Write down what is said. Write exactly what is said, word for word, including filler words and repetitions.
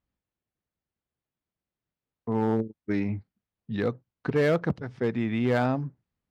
Uy, yo creo que preferiría